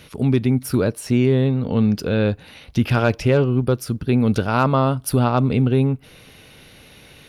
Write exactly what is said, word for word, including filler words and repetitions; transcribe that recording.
unbedingt zu erzählen und äh, die Charaktere rüberzubringen und Drama zu haben im Ring.